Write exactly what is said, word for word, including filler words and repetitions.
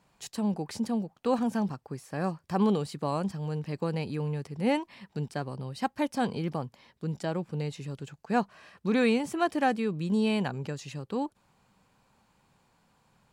추천곡, 신청곡도 항상 받고 있어요. 단문 오십 원, 장문 백 원의 이용료 드는 문자번호 샵 팔공공일 번 문자로 보내주셔도 좋고요. 무료인 스마트 라디오 미니에 남겨주셔도